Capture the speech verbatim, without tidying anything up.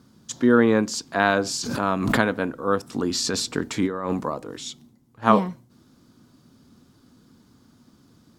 experience as um, kind of an earthly sister to your own brothers. How? Yeah.